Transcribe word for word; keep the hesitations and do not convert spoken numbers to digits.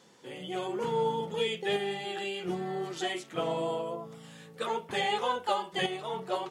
Ayant l'oubli des rilous, j'exclore. Canteron, canteron, canteron.